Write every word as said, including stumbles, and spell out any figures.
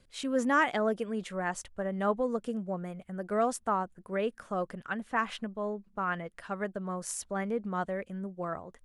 She was not elegantly dressed, but a noble-looking woman, and the girls thought the great cloak and unfashionable bonnet covered the most splendid mother in the world.